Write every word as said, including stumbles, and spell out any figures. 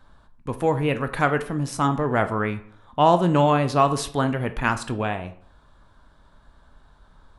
Before he had recovered from his somber reverie, all the noise, all the splendor had passed away.